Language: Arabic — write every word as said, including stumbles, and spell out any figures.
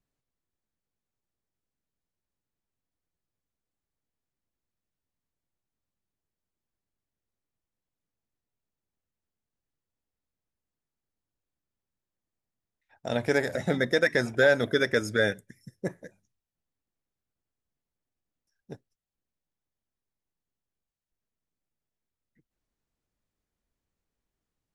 انا كده انا كده كسبان وكده كسبان.